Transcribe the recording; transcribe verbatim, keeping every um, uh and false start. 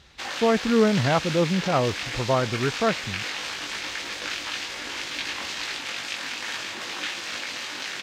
so I threw in half a dozen cows to provide the refreshments.